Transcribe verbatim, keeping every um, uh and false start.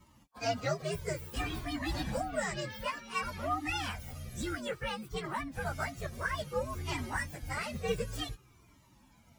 And don't miss the seriously rigged pool run in South Al Pool, Mass. You and your friends can run from a bunch of live pools, and lots of times there's a chick